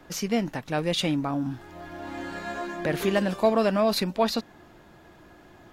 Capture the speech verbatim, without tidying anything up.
Presidenta Claudia Sheinbaum. Perfilan el cobro de nuevos impuestos